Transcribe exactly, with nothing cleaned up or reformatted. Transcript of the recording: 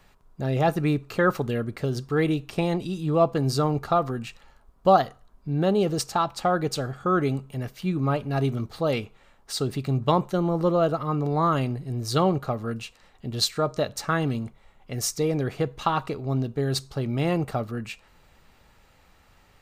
Now you have to be careful there because Brady can eat you up in zone coverage, but many of his top targets are hurting and a few might not even play. So if you can bump them a little on the line in zone coverage and disrupt that timing and stay in their hip pocket when the Bears play man coverage,